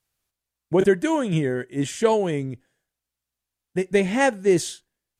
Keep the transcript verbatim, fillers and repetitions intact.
What they're doing here is showing they, they have this